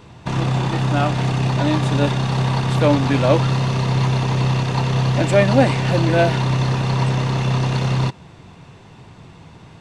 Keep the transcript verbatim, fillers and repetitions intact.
now and into the stone below and drain away. And uh,